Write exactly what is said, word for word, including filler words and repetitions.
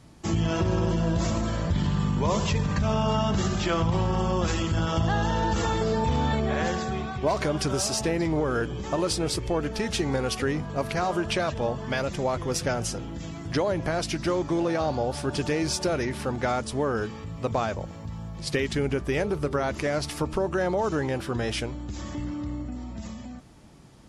Won't you come and join us? Welcome to the Sustaining Word, a listener-supported teaching ministry of Calvary Chapel, Manitowoc, Wisconsin. Join Pastor Joe Guglielmo for today's study from God's Word, the Bible. Stay tuned at the end of the broadcast for program ordering information.